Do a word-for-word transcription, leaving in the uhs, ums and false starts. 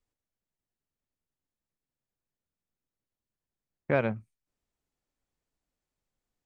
Cara,